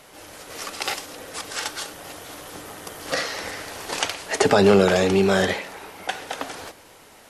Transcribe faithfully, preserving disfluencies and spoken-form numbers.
Este pañuelo era de mi madre.